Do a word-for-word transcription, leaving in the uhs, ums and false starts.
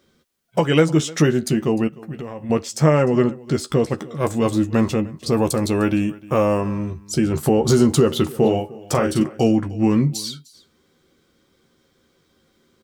Okay, let's go straight into it because we, we don't have much time. We're going to discuss, like as we've mentioned several times already, um, season four, season two, episode four, titled "Old Wounds."